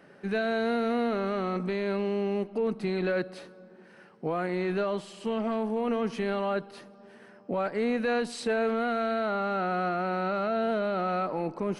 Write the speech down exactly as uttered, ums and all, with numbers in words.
ذنب قتلت وإذا الصحف نشرت وإذا السماء كشطت